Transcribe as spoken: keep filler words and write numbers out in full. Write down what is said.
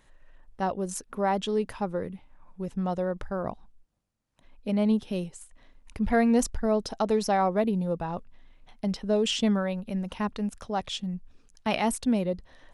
that was gradually covered with mother of pearl. In any case, comparing this pearl to others I already knew about, and to those shimmering in the captain's collection, I estimated